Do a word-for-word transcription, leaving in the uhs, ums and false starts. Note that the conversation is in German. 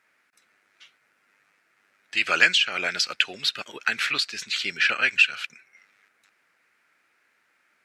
Die Valenzschale eines Atoms beeinflusst dessen chemische Eigenschaften.